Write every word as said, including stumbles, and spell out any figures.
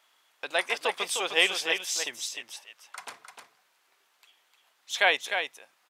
Het lijkt echt op een soort hele slechte Sims dit. Schijten. Schijten.